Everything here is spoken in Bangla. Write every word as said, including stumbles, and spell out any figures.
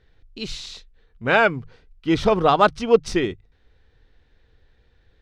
Is, ma'am, Keshab rubber চিবোচ্ছে।